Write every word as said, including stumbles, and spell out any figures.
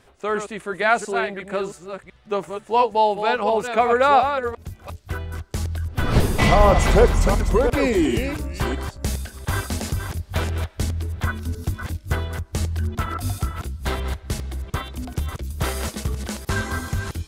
thirsty for gasoline because the, the float bowl vent hole's covered up. Todd's Tips and Quickies.